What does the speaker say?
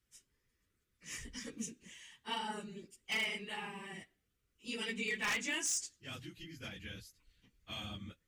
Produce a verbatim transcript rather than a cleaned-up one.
um, and uh, you want to do your digest? Yeah, I'll do Kiwi's digest. Um,